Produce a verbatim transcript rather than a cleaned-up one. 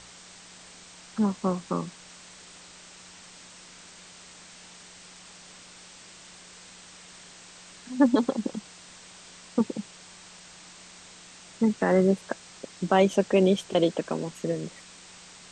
はあはあはあ。なんかあれですか、倍速にしたりとかもするんですか？